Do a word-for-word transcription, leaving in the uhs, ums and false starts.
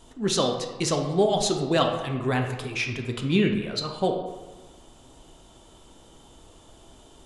result is a loss of wealth and gratification to the community as a whole.